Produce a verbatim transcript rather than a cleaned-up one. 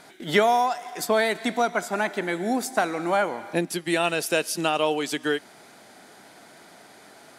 Yo soy el tipo de persona que me gusta lo nuevo. And to be honest, that's not always a great